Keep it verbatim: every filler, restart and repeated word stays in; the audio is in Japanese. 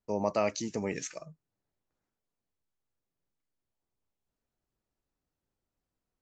とまた聞いてもいいですか？